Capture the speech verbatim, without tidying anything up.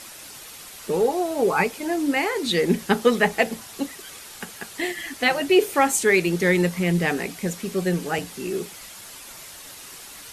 Oh, I can imagine how that that would be frustrating during the pandemic 'cause people didn't like you.